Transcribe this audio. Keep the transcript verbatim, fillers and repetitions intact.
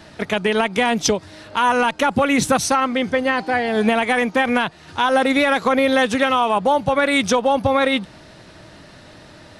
Cerca dell'aggancio alla capolista Sambi, impegnata nella gara interna alla Riviera con il Giulianova. Buon pomeriggio, buon pomeriggio.